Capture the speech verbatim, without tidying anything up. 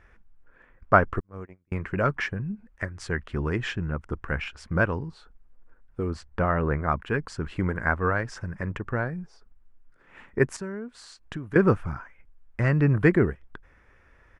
By promoting the introduction and circulation of the precious metals, those darling objects of human avarice and enterprise, it serves to vivify and invigorate